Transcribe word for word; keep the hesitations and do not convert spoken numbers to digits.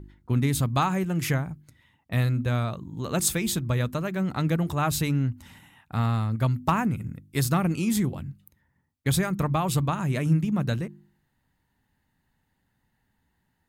kundi sa bahay lang siya. And uh, let's face it, bayaw, talagang ang ganong klaseng uh, gampanin is not an easy one. Kasi ang trabaho sa bahay ay hindi madali.